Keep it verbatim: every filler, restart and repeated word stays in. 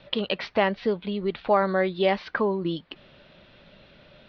extensively with former Yes colleague